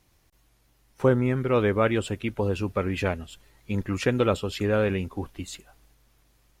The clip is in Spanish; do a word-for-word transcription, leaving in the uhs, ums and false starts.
Fue miembro de varios equipos de supervillanos, incluyendo la Sociedad de la Injusticia.